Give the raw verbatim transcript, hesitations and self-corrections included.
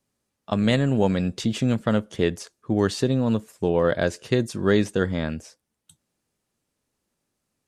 A man and woman teaching in front of kids who are sitting on the floor as kids raise their hands